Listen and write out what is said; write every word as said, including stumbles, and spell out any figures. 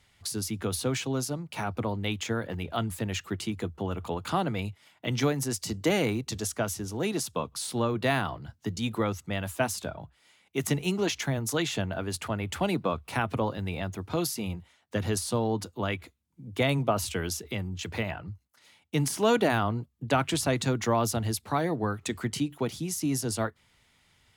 Marx's Eco-Socialism, Capital, Nature, and the Unfinished Critique of Political Economy, and joins us today to discuss his latest book, Slow Down, The Degrowth Manifesto. It's an English translation of his twenty twenty book, Capital in the Anthropocene, that has sold like gangbusters in Japan. In Slow Down, Doctor Saito draws on his prior work to critique what he sees as our